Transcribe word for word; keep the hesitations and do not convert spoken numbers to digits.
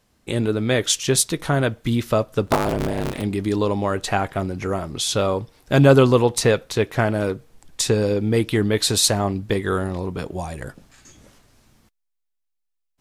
into the mix just to kind of beef up the bottom end and give you a little more attack on the drums. So another little tip to kind of to make your mixes sound bigger and a little bit wider.